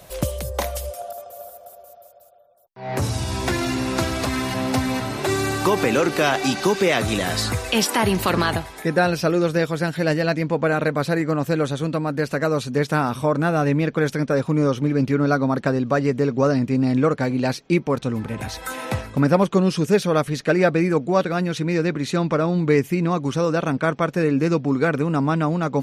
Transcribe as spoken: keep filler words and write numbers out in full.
COPE Lorca y COPE Águilas. Estar informado. ¿Qué tal? Saludos de José Ángel Ayala. Tiempo para repasar y conocer los asuntos más destacados de esta jornada de miércoles treinta de junio de dos mil veintiuno en la comarca del Valle del Guadalentín, en Lorca, Águilas y Puerto Lumbreras. Comenzamos con un suceso. La Fiscalía ha pedido cuatro años y medio de prisión para un vecino acusado de arrancar parte del dedo pulgar de una mano a una